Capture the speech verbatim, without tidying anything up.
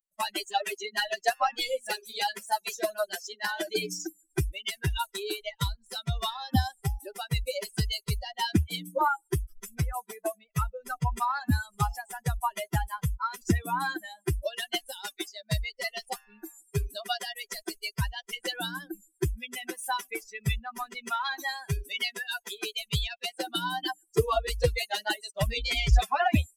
Japanese original Japanese Akian Savisho no national dish Minimum Akide and Samoana Look at me face de Kitadan Impa Mi obibo mi abu no pomana Masha Santa Paletana and Serana Ola nesa fish me me tell something Nobody reaches the Kada Tezeran Minimum Safish me no money mana Minimum Akide mi a besamana Two of it together nice combination Follow me